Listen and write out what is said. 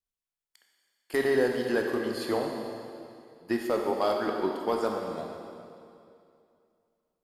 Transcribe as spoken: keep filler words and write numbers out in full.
Quel est l'avis de la commission ? Défavorable aux trois amendements.